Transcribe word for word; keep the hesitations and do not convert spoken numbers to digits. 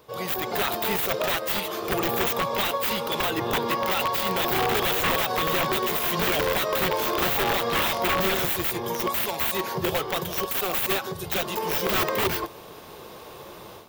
Prise des quartiers sympathiques, pour les feux je compatis, comme à l'époque des platines. Avec le reste de rap, il y a un tout fini en patrie. Recevoir de rap au mieux, c'est toujours censé. Des rôles pas toujours sincères, c'est déjà dit toujours un peu.